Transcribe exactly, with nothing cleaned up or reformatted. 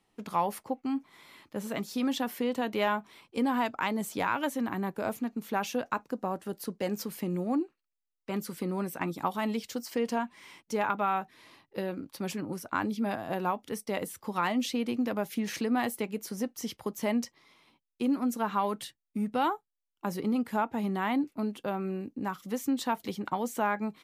drauf gucken. Das ist ein chemischer Filter, der innerhalb eines Jahres in einer geöffneten Flasche abgebaut wird zu Benzophenon. Benzophenon ist eigentlich auch ein Lichtschutzfilter, der aber äh, zum Beispiel in den U S A nicht mehr erlaubt ist. Der ist korallenschädigend, aber viel schlimmer ist, der geht zu siebzig Prozent in unsere Haut über, also in den Körper hinein. Und ähm, nach wissenschaftlichen Aussagen